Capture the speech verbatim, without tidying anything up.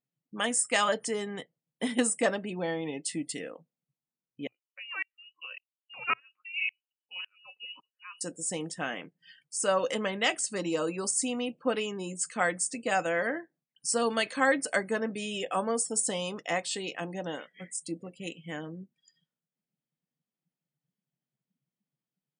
my skeleton is going to be wearing a tutu. Yeah. At the same time. So in my next video, you'll see me putting these cards together. So my cards are going to be almost the same. Actually, I'm going to, let's duplicate him.